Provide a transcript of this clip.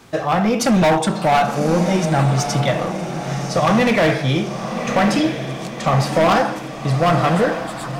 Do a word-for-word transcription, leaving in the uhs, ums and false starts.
I need to multiply all of these numbers together. So I'm going to go here, twenty times five is one hundred,